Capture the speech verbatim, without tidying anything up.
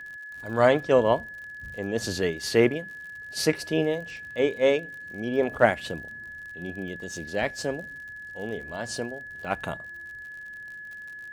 I'm Ryan Kildall, and this is a Sabian sixteen inch A A medium crash cymbal. And you can get this exact cymbal only at my cymbal dot com.